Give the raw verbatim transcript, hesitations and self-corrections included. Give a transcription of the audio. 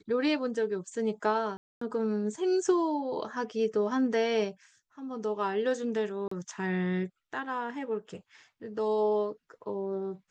요리해 본 적이 없으니까 조금 생소하기도 한데 한번 너가 알려준 대로 잘 따라 해 볼게. 너 어